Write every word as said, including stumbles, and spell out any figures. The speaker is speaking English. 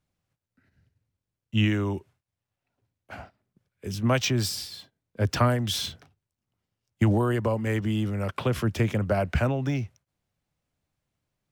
you, as much as at times you worry about maybe even a Clifford taking a bad penalty,